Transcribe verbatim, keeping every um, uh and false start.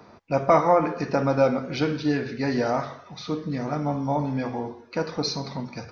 La parole est à Madame Geneviève Gaillard, pour soutenir l'amendement numéro quatre cent trente-quatre.